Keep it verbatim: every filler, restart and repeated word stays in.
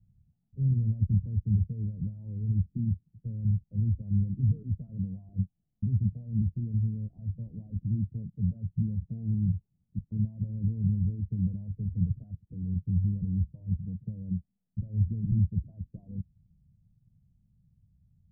any elected person to say right now, or any Chiefs fan, at least on the Missouri side of the line. Disappointing to see him here. I felt like we put the best deal forward for not only the organization, but also for the taxpayers, since we had a responsible plan that was going to use the tax dollars